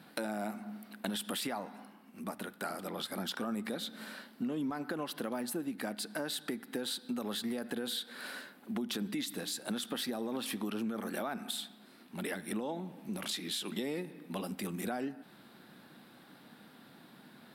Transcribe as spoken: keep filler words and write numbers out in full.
En especial va tractar de les grans cròniques, no hi manquen els treballs dedicats a aspectes de les lletres vuitcentistes, en especial de les figures més rellevants: Marià Aguiló, Narcís Oller, Valentí Almirall.